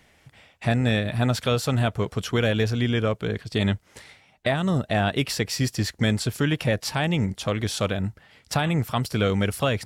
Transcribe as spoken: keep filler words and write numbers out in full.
Han, øh, han har skrevet sådan her på, på Twitter. Jeg læser lige lidt op, øh, Christiane. Ærnet er ikke sexistisk, men selvfølgelig kan tegningen tolkes sådan. Tegningen fremstiller jo Mette Frederiksen